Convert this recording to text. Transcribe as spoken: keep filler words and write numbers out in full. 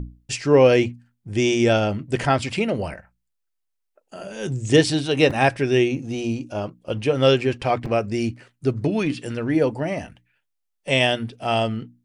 destroy the um, the concertina wire. Uh, this is again after the the um, another just talked about the the buoys in the Rio Grande, and um,